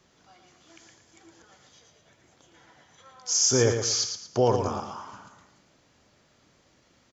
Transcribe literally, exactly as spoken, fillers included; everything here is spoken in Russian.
секс порно